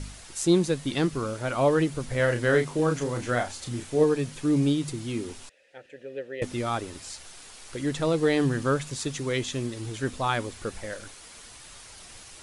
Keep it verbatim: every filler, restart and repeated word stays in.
It seems that the Emperor had already prepared a very cordial address to be forwarded through me to you after delivery at the audience, but your telegram reversed the situation and his reply was prepared.